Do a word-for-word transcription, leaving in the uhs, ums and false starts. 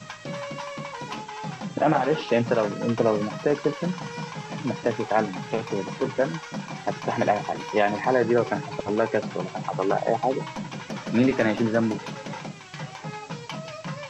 لا معلش، انت لو انت لو محتاج ترسم، محتاج تتعلم شكل ترسم، هتستحمل اي حاجه. يعني الحلقه دي لو كان حصل لها كسر ولا كان حصل لها اي حاجه، مين اللي كان هيشيل ذنبه؟